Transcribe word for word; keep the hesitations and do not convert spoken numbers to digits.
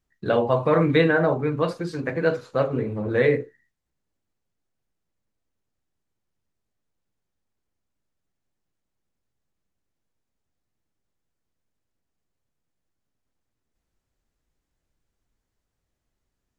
لو هقارن بين انا وبين فاسكيز انت كده تختارني ولا ايه؟